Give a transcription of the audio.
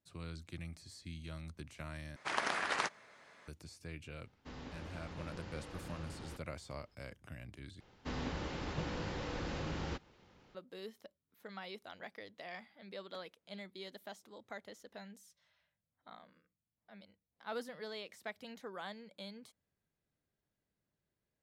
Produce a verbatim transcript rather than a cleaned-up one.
as well as getting to see Young the Giant at the stage up and had one of the best performances that I saw at Grand Doozy. A booth for My Youth on Record there and be able to like interview the festival participants. Um, I mean, I wasn't really expecting to run into